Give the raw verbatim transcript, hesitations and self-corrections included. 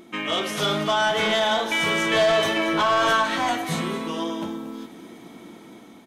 of somebody else's love. I have to go.